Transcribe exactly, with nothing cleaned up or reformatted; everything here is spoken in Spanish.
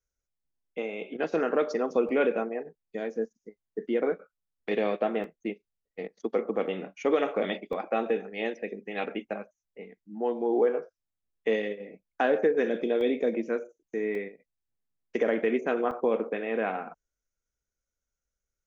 Eh, y no solo en rock, sino en folclore también, que a veces eh, se pierde, pero también, sí, eh, súper, súper lindo. Yo conozco de México bastante también, sé que tiene artistas eh, muy, muy buenos. Eh, a veces en Latinoamérica quizás se, se caracterizan más por tener a